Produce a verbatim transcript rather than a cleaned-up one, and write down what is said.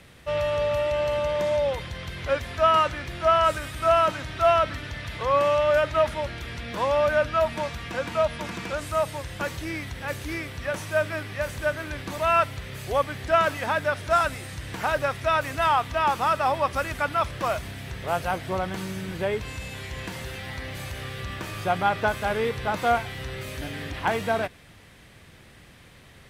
الثاني الثاني الثاني الثاني. اوه يا النفط، اوه يا النفط النفط النفط اكيد اكيد يستغل يستغل الكرات، وبالتالي هدف ثاني هدف ثاني. نعم نعم هذا هو فريق النفط. راجع الكرة من زيد، سماتا قريب قطع من حيدر.